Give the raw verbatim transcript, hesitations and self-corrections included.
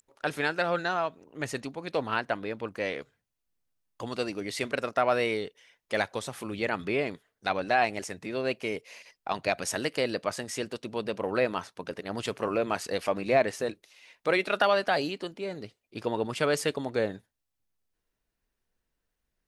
al final de la jornada me sentí un poquito mal también porque, como te digo, yo siempre trataba de que las cosas fluyeran bien, la verdad, en el sentido de que, aunque a pesar de que le pasen ciertos tipos de problemas, porque tenía muchos problemas eh, familiares él, pero yo trataba de estar ahí, ¿tú entiendes? Y como que muchas veces como que